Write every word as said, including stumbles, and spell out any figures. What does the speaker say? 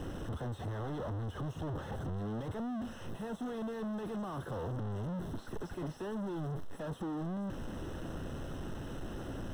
Prins Harry og hans hustru Meghan, hertuginde Meghan Markle. Skal, skal de stadig hedde hertuginde?